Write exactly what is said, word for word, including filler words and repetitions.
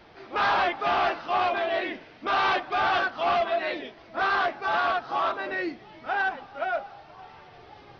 Makbat Khomeini! Makbat Khomeini! Makbat Khomeini!